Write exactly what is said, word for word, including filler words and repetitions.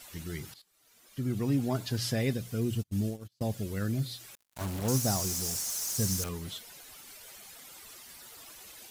degrees. Do we really want to say that those with more self-awareness are more valuable than those